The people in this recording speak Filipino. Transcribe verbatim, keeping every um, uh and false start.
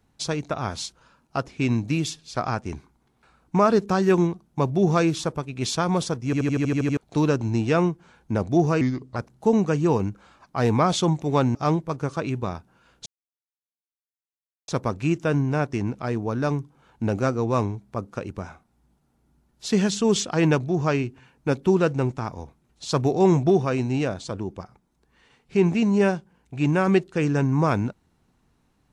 sa itaas at hindi sa atin. Maaari tayong mabuhay sa pakikisama sa Diyos tulad niyang nabuhay at kung gayon ay masumpungan ang pagkakaiba sa pagitan natin ay walang nagagawang pagkaiba. Si Jesus ay nabuhay na tulad ng tao sa buong buhay niya sa lupa. Hindi niya ginamit kailanman